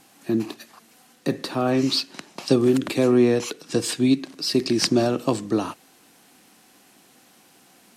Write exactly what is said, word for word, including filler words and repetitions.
and at times the wind carried the sweet, sickly smell of blood.